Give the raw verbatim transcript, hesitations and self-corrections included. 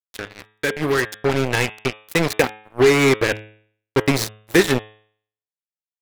February twenty nineteen, things got way better. But these visions